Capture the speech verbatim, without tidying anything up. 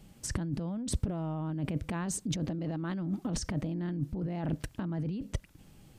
els cantons, però en aquest cas jo també demano als que tenen poder a Madrid